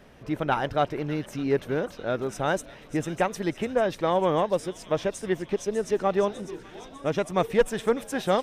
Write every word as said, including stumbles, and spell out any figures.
die von der Eintracht initiiert wird. Also das heißt, hier sind ganz viele Kinder. Ich glaube, ja, was, jetzt, was schätzt du, wie viele Kids sind jetzt hier gerade hier unten? Ich schätze mal vierzig, fünfzig, ja?